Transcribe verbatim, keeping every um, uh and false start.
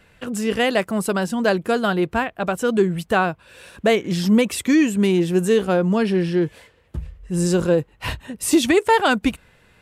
dirait la consommation d'alcool dans les parcs à partir de huit heures. Ben, je m'excuse, mais je veux dire, euh, moi, je... je, je si je vais faire un pique